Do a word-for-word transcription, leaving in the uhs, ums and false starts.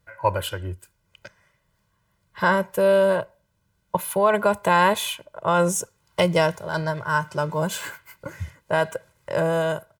ha besegít? Hát a forgatás az egyáltalán nem átlagos. Tehát